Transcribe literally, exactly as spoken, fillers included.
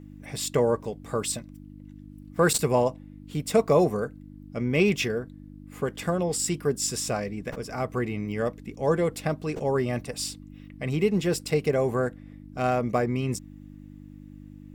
historical person. First of all, he took over a major fraternal secret society that was operating in Europe, the Ordo Templi Orientis. And he didn't just take it over um, by means